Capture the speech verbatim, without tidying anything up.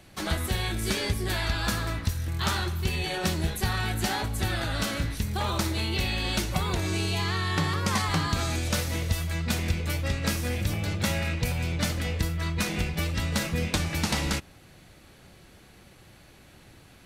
My senses now, I'm feeling the tides of time. Pull me in, pull me out.